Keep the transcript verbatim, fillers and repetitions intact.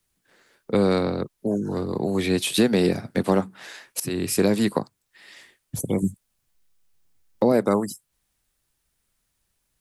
euh, où, euh, où j'ai étudié, mais, euh, mais voilà, c'est, c'est la vie, quoi. C'est la vie. Ouais, bah oui.